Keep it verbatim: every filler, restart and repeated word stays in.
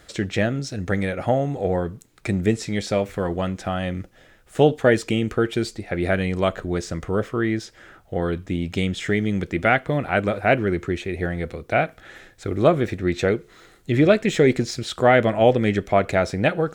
extra gems and bringing it home, or convincing yourself for a one-time full price game purchase? Have you had any luck with some peripheries or the game streaming with the Backbone? I'd, lo- I'd really appreciate hearing about that. So I'd love if you'd reach out. If you like the show, you can subscribe on all the major podcasting networks.